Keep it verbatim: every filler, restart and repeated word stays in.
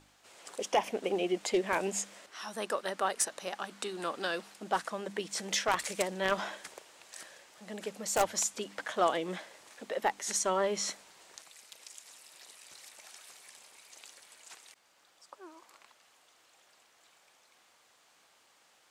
which definitely needed two hands. How they got their bikes up here, I do not know. I'm back on the beaten track again now. I'm going to give myself a steep climb, a bit of exercise. Squirrel.